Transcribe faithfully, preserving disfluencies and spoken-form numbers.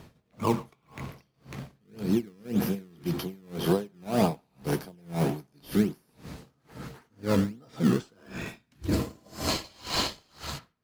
Nope. Yeah, you can learn things between us right now by coming out with the truth. You have nothing to say.